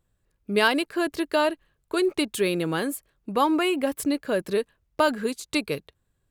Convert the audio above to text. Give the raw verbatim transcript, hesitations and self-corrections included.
میانہِ خٲطرٕ کر کُنہِ تہِ ٹرینہِ منز بمبئی گژھنہٕ خٲطرٕ پگہۭچ ٹکٹ۔